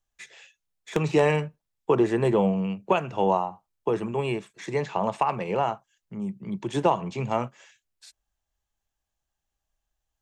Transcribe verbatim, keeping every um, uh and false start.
生鲜或者是那种罐头啊，或者什么东西时间长了发霉了，你你不知道，你经常